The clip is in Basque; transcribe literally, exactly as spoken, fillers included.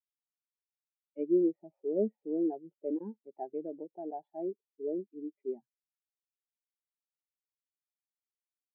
Egin ezazue zuen laburpena eta gero bota lasai zuen iritzia.